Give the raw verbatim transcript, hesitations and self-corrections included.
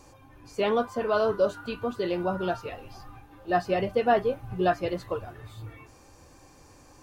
Se han observado dos tipos de lenguas glaciares: glaciares de valle y glaciares colgados.